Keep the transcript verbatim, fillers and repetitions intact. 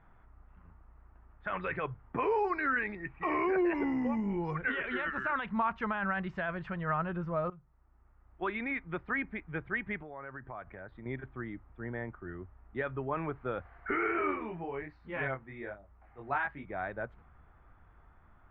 Sounds like a boonering issue. Ooh. you, you have to sound like Macho Man Randy Savage when you're on it as well. Well, you need the three pe the three people on every podcast. You need a three three man crew. You have the one with the whoo voice. Yeah. You have the uh, the laughy guy. That's